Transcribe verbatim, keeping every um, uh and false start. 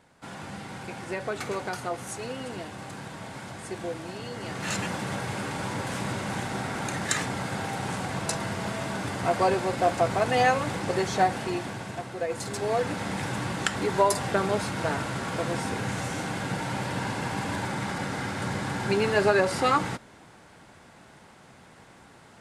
Quem quiser pode colocar salsinha, cebolinha. Agora eu vou tapar a panela, vou deixar aqui apurar esse molho e volto para mostrar para vocês. Meninas, olha só.